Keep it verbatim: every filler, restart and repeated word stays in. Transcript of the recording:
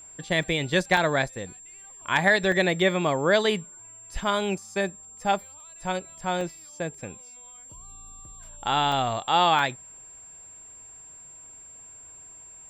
champion just got arrested. I heard they're gonna give him a really tongue tough tongue tongue sentence. Oh, oh, I.